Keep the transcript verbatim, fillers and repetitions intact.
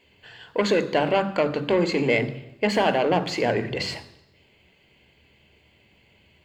osoittaa rakkautta toisilleen ja saada lapsia yhdessä.